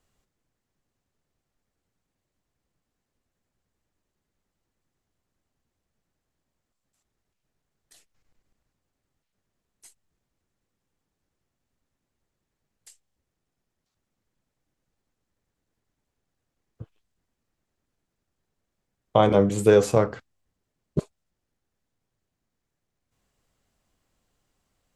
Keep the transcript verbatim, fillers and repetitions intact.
Aynen bizde yasak.